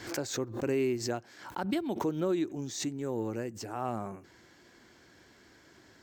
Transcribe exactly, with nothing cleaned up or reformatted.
questa sorpresa. Abbiamo con noi un signore già